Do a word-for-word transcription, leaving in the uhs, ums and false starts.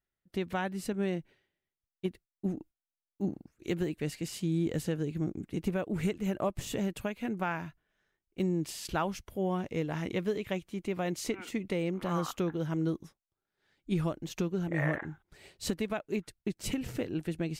det var ligesom et u, u, jeg ved ikke, hvad jeg skal sige, altså jeg ved ikke, det, det var uheldigt. Han opsøg, jeg tror ikke, han var en slagsbror, eller han, jeg ved ikke rigtigt, det var en sindssyg dame, der havde stukket ham ned i hånden, stukket ham ja. i hånden. Så det var et, et tilfælde, hvis man kan